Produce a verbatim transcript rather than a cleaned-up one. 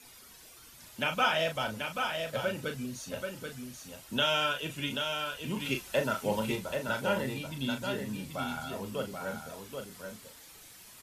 na ba eba na ba eba eba nipa dunsia eba nipa dunsia na efiri na U K ena wo mo de ba na Ghana ni bi ni di ni ba wo do different wo do different